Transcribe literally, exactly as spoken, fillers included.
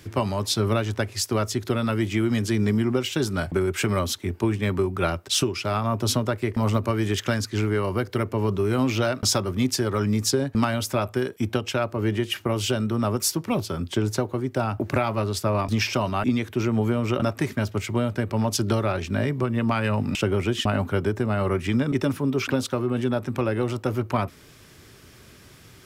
pomoc w razie takich sytuacji, które nawiedziły między innymi Lubelszczyznę. Były przymrozki, później był grad, susza. No to są takie, można powiedzieć, klęski żywiołowe, które powodują, że sadownicy, rolnicy mają straty i to trzeba powiedzieć wprost rzędu nawet stu procent, czyli całkowita uprawa została zniszczona i niektórzy mówią, że natychmiast potrzebują tej pomocy doraźnej, bo nie mają z czego żyć, mają kredyty, mają rodziny i ten fundusz klęskowy będzie na tym polegał, że te wypłaty